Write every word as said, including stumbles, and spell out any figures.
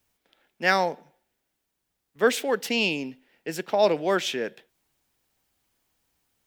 Now, verse fourteen is a call to worship.